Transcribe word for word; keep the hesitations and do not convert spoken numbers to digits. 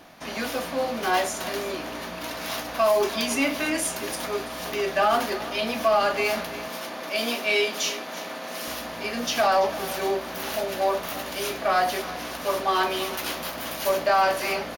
Beautiful, nice and neat. How easy it is. It could be done with anybody, any age. Even child could do homework, any project for mommy, for daddy.